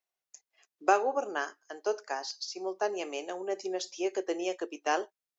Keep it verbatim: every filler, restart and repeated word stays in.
Va governar, en tot cas, simultàniament a una dinastia que tenia capital